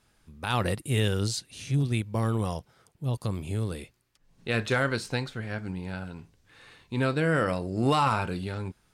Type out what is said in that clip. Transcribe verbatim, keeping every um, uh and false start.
about it is Hewley Barnwell. Welcome, Hewley. Yeah, Jarvis, thanks for having me on. You know, there are a lot of young